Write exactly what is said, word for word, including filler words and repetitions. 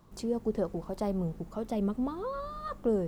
เชื่อกูเถอะกูเข้าใจมึงกูเข้าใจมากๆเลย